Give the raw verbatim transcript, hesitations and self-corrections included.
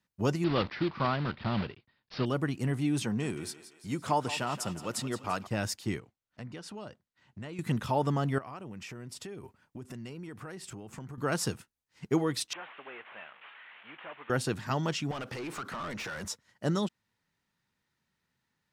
Whether you love true crime or comedy, celebrity interviews or news, you call the shots on what's in your podcast queue. And guess what? Now you can call them on your auto insurance too with the Name Your Price tool from Progressive. It works just the way it sounds. You tell Progressive how much you want to pay for car insurance, and they'll